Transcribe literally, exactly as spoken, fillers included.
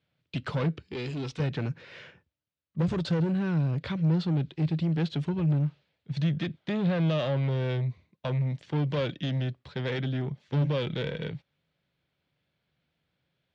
De Kuip øh, hedder stadionet. Hvorfor har du taget den her kamp med som et, et af dine bedste fodboldminder? Fordi det, det handler om, øh, om fodbold i mit private liv. Fodbold... Øh,